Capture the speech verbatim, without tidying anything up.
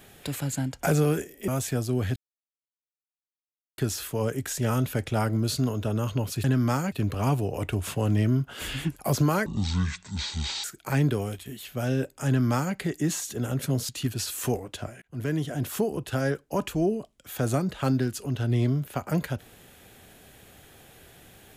Versand. Also war es ja so, hätte es vor x Jahren verklagen müssen und danach noch sich einen Markt, den Bravo Otto, vornehmen. Aus Markensicht ist es eindeutig, weil eine Marke ist in Anführungszeichen Vorurteil. Und wenn ich ein Vorurteil Otto Versandhandelsunternehmen verankert